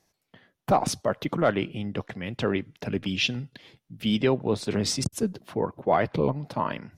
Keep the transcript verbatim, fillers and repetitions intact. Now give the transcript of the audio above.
Thus, particularly in documentary television, video was resisted for quite a long time.